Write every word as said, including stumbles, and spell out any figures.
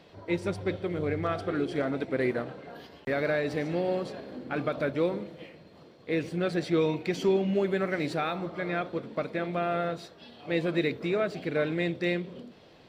este aspecto mejore más para los ciudadanos de Pereira. Le agradecemos al batallón. Es una sesión que estuvo muy bien organizada, muy planeada por parte de ambas mesas directivas y que realmente